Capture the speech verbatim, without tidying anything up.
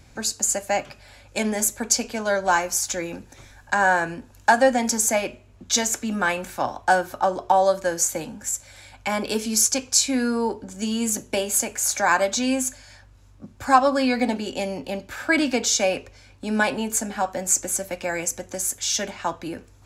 super specific in this particular live stream, um, other than to say, just be mindful of all of those things. And if you stick to these basic strategies, probably you're going to be in, in pretty good shape. You might need some help in specific areas, but this should help you.